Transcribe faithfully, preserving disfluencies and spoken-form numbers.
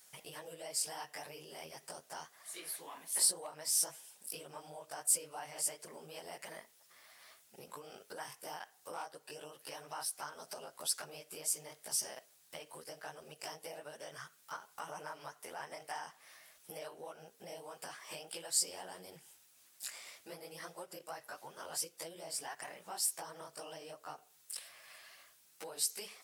ihan yleislääkärille ja tota, siis Suomessa. Suomessa ilman muuta, että siinä vaiheessa ei tullut mieleenkään niin kun lähteä laatukirurgian vastaanotolle, koska minä tiesin, että se ei kuitenkaan ole mikään terveydenalan ammattilainen tämä neuvon, neuvontahenkilö siellä, niin menin ihan kotipaikkakunnalla sitten yleislääkärin vastaanotolle, joka poisti